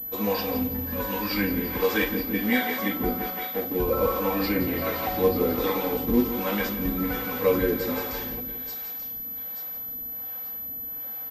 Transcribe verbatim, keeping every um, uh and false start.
возможном обнаружении подозрительных предметов, либо об обнаружении, как предполагает, взрывного устройства, на место направляется